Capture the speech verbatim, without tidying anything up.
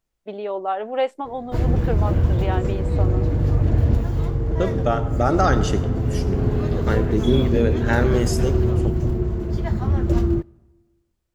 biliyorlar. Bu resmen onurunu kırmaktır yani bir insanın. Tabii ben, ben de aynı şekilde düşünüyorum. Hani dediğim gibi evet, her meslek